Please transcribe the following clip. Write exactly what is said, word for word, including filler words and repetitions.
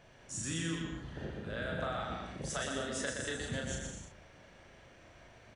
Zio, é, tá saindo ali setecentos metros